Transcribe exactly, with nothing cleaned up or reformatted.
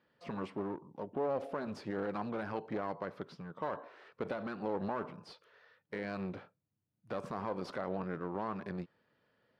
customers, we're, we're all friends here, and I'm going to help you out by fixing your car. But that meant lower margins. And that's not how this guy wanted to run. And